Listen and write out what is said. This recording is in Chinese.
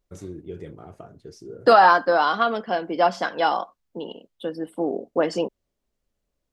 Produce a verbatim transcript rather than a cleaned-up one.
是有点麻烦就是了。对啊对啊，他们可能比较想要你就是付微信